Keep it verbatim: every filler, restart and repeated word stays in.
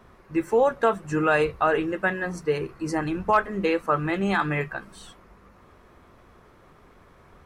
The Fourth of July, or Independence Day, is an important day for many Americans.